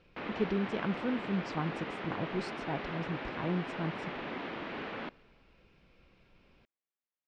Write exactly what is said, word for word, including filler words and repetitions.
okay, den sie am fünfundzwanzigsten August zweitausenddreiundzwanzig